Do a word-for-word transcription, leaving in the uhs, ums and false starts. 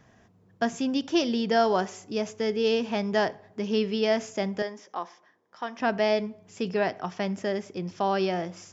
a syndicate leader was yesterday handed the heaviest sentence of contraband cigarette offences in four years